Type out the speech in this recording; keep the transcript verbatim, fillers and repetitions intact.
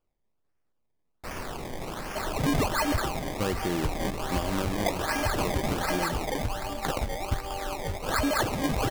Para que más o menos